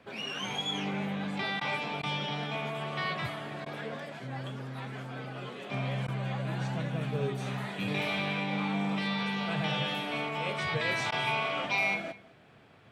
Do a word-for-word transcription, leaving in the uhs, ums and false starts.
H-Base.